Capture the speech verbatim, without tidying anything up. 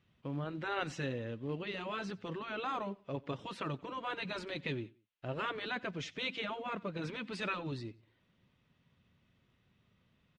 قومندان صاحب هغوی یوازې پر لویو لارو او پخو سړکونو باندې ګزمې کوي. هغه مې لکه په شپې کې یو وار په ګزمې پسې راوځي.